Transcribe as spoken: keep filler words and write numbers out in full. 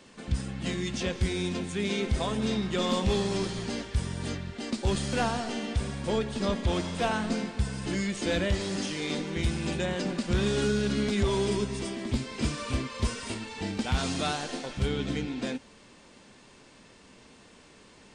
Gyűjtse pinzét hangyamúr, oszd rá, hogyha fogytál, hű szerencsén minden föld jót. Rám vár a föld minden